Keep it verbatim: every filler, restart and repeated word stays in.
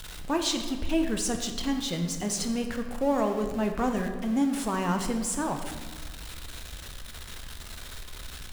Why should he pay her such attentions as to make her quarrel with my brother and then fly off himself?